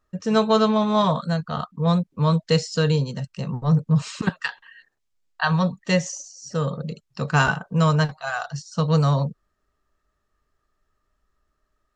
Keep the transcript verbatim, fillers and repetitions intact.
うちの子供も、なんか、モン、モンテッソリーニだっけモン、モン、なんか、あ、モンテッソリとかの、なんか、そこの、